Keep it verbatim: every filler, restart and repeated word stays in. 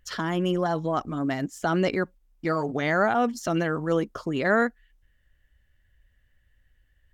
tiny level up moments, some that you're you're aware of, some that are really clear.